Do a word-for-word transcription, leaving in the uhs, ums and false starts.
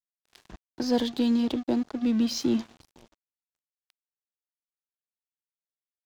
за рождение ребенка би би си